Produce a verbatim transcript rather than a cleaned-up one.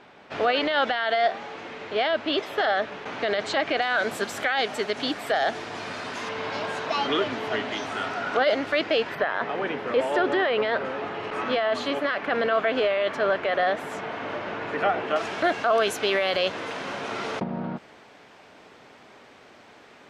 What do you know about it? Yeah, pizza. Gonna check it out and subscribe to the pizza. Gluten-free pizza. Gluten-free pizza. I'm waiting for He's still doing it. Yeah, she's not coming over here to look at us. Always be ready.